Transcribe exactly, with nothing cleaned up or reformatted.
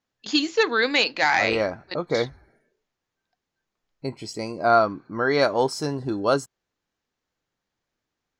He's the roommate guy. Oh, yeah. Which... Okay. Interesting. Um, Maria Olsen, who was